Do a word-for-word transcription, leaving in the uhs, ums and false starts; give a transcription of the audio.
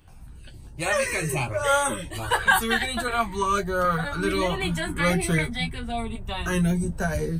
Yeah, we can start. So we're gonna join our vlog or a little literally just road trip. Jacob's already done. I know, he's tired.